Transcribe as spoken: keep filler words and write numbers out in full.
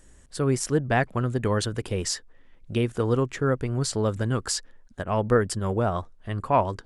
So he slid back one of the doors of the case, gave the little chirruping whistle of the knooks that all birds know well, and called,